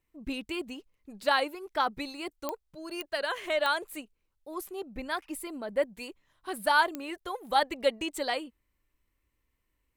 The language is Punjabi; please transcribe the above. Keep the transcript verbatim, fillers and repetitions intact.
ਬੇਟੇ ਦੀ ਡਰਾਈਵਿੰਗ ਕਾਬਲੀਅਤ ਤੋਂ ਪੂਰੀ ਤਰ੍ਹਾਂ ਹੈਰਾਨ ਸੀ! ਉਸ ਨੇ ਬਿਨਾਂ ਕਿਸੇ ਮਦਦ ਦੇ ਹਜ਼ਾਰ ਮੀਲ ਤੋਂ ਵੱਧ ਗੱਡੀ ਚੱਲਾਈ!